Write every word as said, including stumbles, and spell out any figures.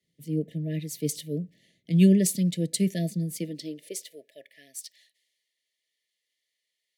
of the Auckland Writers' Festival, and you're listening to a two thousand seventeen festival podcast.